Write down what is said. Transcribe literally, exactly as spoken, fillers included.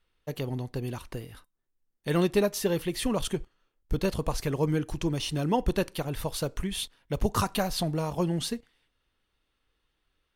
avant d'entamer l'artère. Elle en était là de ses réflexions lorsque, peut-être parce qu'elle remuait le couteau machinalement, peut-être car elle força plus, la peau craqua, sembla renoncer.